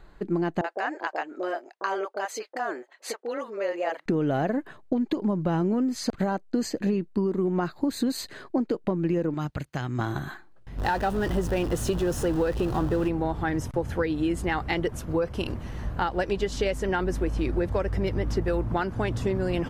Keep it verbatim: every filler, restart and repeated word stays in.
mengatakan akan mengalokasikan sepuluh miliar dolar untuk membangun seratus ribu rumah khusus untuk pembeli rumah pertama. Our government has been assiduously working on building more homes for three years now, and it's working. Uh, let me just share some numbers with you. We've got a commitment to build one point two million